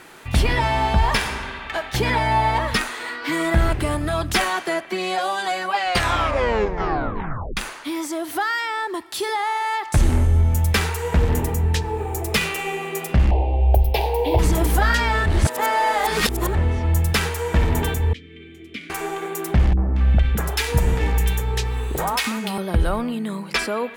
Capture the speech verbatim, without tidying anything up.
Killer, a killer, and I got no doubt that the only way out is if I am a killer too. Is if I am walking all alone, you know it's so